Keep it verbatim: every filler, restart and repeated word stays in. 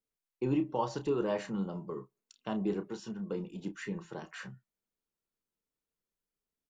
Every positive rational number can be represented by an Egyptian fraction.